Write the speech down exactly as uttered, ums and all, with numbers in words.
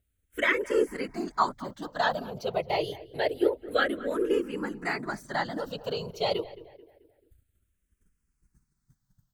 Franchise retail అవుట్లెట్లు ప్రారంభించబడ్డాయి మరియు వారు only Vimal brand వస్త్రాలను విక్రయించారు.